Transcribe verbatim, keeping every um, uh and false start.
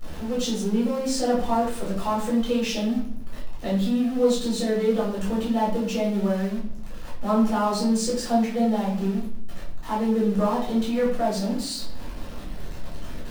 which is legally set apart for the confrontation, and he who was deserted on the twenty-ninth of January, one thousand six hundred ninety, having been brought into your presence,